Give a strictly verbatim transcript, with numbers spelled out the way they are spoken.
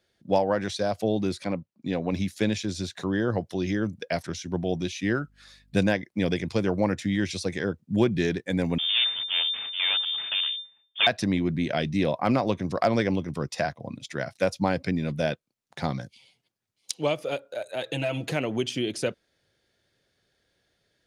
while Roger Saffold is kind of, you know, when he finishes his career, hopefully here after Super Bowl this year, then that, you know, they can play there one or two years just like Eric Wood did. And then when that to me would be ideal. I'm not looking for, I don't think I'm looking for a tackle in this draft. That's my opinion of that comment. Well, I, I, and I'm kind of with you, except